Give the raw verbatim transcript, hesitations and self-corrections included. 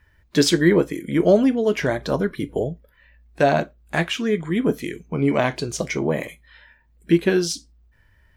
disagree with you. You only will attract other people that actually agree with you when you act in such a way. Because